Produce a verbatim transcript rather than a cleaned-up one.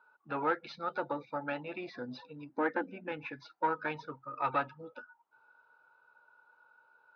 The work is notable for many reasons and importantly mentions four kinds of Abadhuta.